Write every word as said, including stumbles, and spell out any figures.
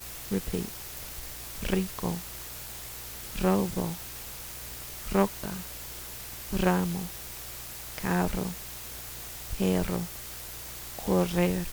Repeat. Rico, robo, roca, ramo, carro, perro, correr.